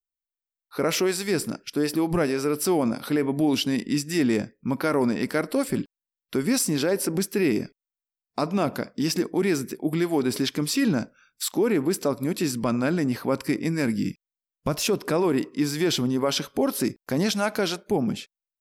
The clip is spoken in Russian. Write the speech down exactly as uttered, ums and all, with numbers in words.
Хорошо известно, что если убрать из рациона хлебобулочные изделия, макароны и картофель, то вес снижается быстрее. Однако, если урезать углеводы слишком сильно, вскоре вы столкнетесь с банальной нехваткой энергии. Подсчет калорий и взвешивание ваших порций, конечно, окажет помощь.